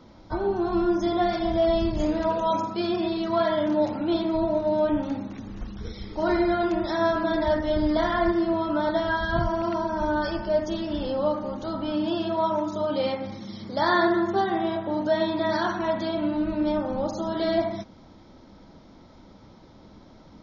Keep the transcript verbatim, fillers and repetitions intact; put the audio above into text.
أنزل إليه من ربه والمؤمنون كل آمن بالله وملائكته وكتبه ورسله لا نفرق بين أحد من رسله